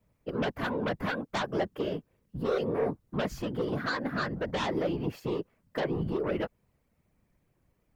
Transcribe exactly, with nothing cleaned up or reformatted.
ꯃꯊꯪ ꯃꯊꯪ ꯇꯥꯛꯂꯛꯀꯦ, ꯌꯦꯡꯉꯨ ꯃꯁꯤꯒꯤ ꯏꯍꯥꯟ ꯍꯥꯟꯕꯗ ꯂꯩꯔꯤꯁꯤ ꯀꯔꯤꯒꯤ ꯑꯣꯏꯔꯝ